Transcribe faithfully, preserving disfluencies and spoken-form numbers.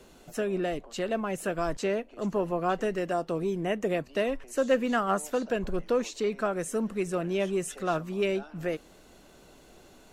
țările cele mai sărace, împovărate de datorii nedrepte, să devină astfel pentru toți cei care sunt prizonierii sclaviei vechi.